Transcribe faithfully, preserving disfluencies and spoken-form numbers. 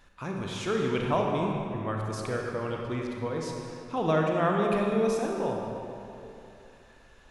I was sure you would help me, remarked the Scarecrow in a pleased voice. How large an army can you assemble?